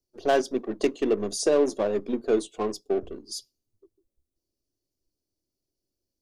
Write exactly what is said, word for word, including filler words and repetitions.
plasmic reticulum of cells via glucose transporters.